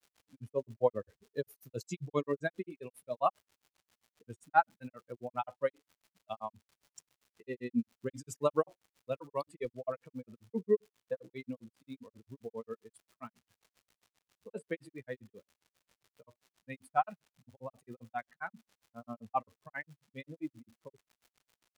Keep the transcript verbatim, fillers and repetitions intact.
and fill the boiler. If the steam boiler is empty, it'll fill up. If it's not, then it won't operate. Um, it raise this lever up, let it run till you have water coming out of the brew group. That way you know the steam or the brew boiler is primed. So that's basically how you do it. So, my name's Todd, Volati eleven dot com. Uh, how to prime manually the